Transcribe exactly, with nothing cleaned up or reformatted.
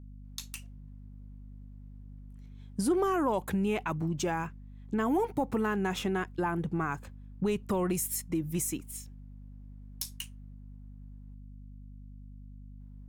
Zuma Rock near Abuja na one popular national landmark wey tourists dey visit.